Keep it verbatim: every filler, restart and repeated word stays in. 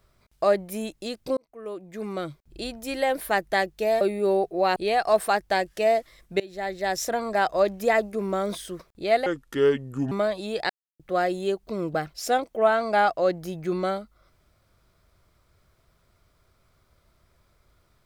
Odi ikunklo juma idilem fatake oyo wa ye ofatake bejaja sranga odia jumansu yele ke juma yi atwa ye kungba sankranga odi juma